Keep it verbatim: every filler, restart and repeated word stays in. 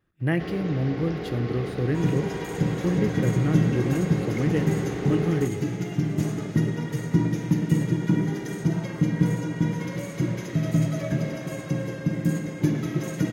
ᱱᱟᱭᱠᱮ ᱢᱚᱝᱜᱚᱞ ᱪᱚᱸᱱᱫᱽᱨᱚ ᱥᱚᱨᱮᱱ ᱫᱚ ᱯᱚᱸᱱᱰᱮᱛ ᱨᱚᱜᱷᱩᱱᱟᱛᱷ ᱢᱩᱨᱢᱩ ᱥᱚᱢᱚᱭ ᱨᱮᱱ ᱚᱱᱚᱬᱦᱤᱭᱟᱹ ᱾